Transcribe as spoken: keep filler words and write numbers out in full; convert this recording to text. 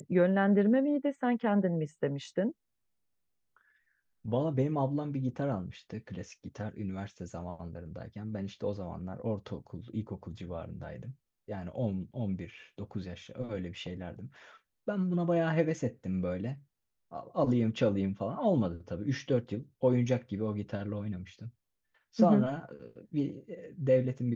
Yönlendirme miydi, sen kendin mi istemiştin? Valla benim ablam bir gitar almıştı. Klasik gitar üniversite zamanlarındayken. Ben işte o zamanlar ortaokul, ilkokul civarındaydım. Yani on, on bir, dokuz yaş öyle bir şeylerdim. Ben buna bayağı heves ettim böyle. Al- Alayım çalayım falan. Olmadı tabii. Üç dört yıl oyuncak gibi o gitarla oynamıştım. Hı hı. Sonra e, bir e, devletin